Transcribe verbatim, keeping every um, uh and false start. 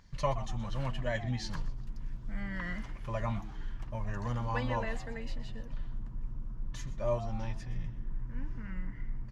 I'm talking too much. I want you to ask me something. Mm. I feel like I'm over here running my mouth. When your last relationship? twenty nineteen.